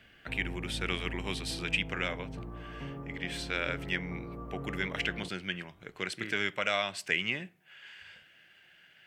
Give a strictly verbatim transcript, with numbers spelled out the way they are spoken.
jaký důvodu se rozhodl ho zase začít prodávat, i když se v něm, pokud vím, až tak moc nezměnilo. Jako respektive hmm. vypadá stejně,